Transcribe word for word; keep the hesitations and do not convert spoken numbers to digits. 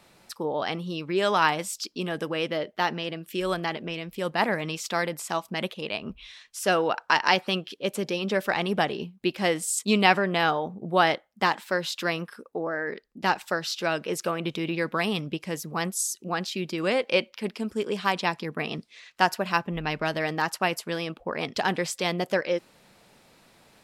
school, and he realized, you know, the way that that made him feel and that it made him feel better, and he started self-medicating. So I, I think it's a danger for anybody, because you never know what that first drink or that first drug is going to do to your brain, because once once you do it, it could completely hijack your brain. That's what happened to my brother, and that's why it's really important to understand that there is